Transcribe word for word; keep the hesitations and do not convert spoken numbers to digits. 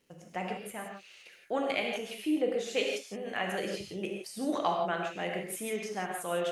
Also, da gibt's ja unendlich viele Geschichten. Also, ich le suche auch manchmal gezielt nach solchen